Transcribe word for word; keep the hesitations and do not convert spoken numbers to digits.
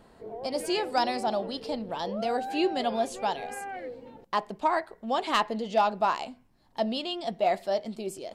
In a sea of runners on a weekend run, there were few minimalist runners. At the park, one happened to jog by, a meeting of barefoot enthusiasts.